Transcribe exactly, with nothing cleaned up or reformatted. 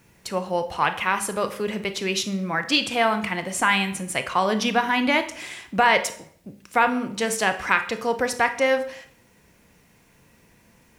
to a whole podcast about food habituation in more detail and kind of the science and psychology behind it. But from just a practical perspective,